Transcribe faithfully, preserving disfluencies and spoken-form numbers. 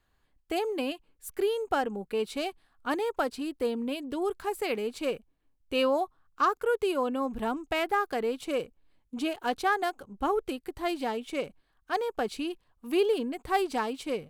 તેમને સ્ક્રીન પર મૂકે છે અને પછી તેમને દૂર ખસેડે છે, તેઓ આકૃતિઓનો ભ્રમ પેદા કરે છે જે અચાનક ભૌતિક થઈ જાય છે અને પછી વિલીન થઈ જાય છે.